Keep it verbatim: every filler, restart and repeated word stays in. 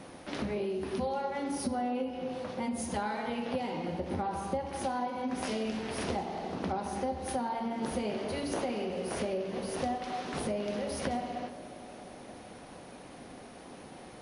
Three, four, and sway, and start again with the cross step side and save step. Cross step side and save, do save, save step, save step.